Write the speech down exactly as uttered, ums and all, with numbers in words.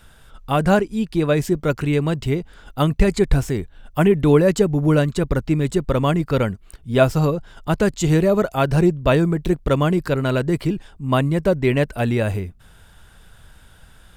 आधार e KYC प्रक्रियेमध्ये अंगठ्याचे ठसे आणि डोळ्याच्या बुबुळांच्या प्रतिमेचे प्रमाणीकरण यासह आता चेहऱ्यावर आधारित बायोमेट्रिक प्रमाणीकरणाला देखील मान्यता देण्यात आली आहे.